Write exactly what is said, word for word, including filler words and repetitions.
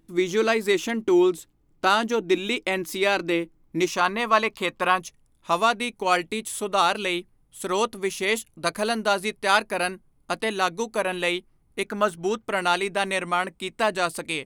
Visualisation tools ਤਾਂ ਜੋ Delhi N C R ਦੇ ਨਿਸ਼ਾਨੇ ਵਾਲੇ ਖੇਤਰਾਂ 'ਚ ਹਵਾ ਦੀ ਕੁਆਲਟੀ 'ਚ ਸੁਧਾਰ ਲਈ ਸਰੋਤ ਵਿਸ਼ੇਸ਼ ਦਖਲਅੰਦਾਜ਼ੀ ਤਿਆਰ ਕਰਨ ਅਤੇ ਲਾਗੂ ਕਰਨ ਲਈ ਇੱਕ ਮਜ਼ਬੂਤ ਪ੍ਰਣਾਲੀ ਦਾ ਨਿਰਮਾਣ ਕੀਤਾ ਜਾ ਸਕੇ।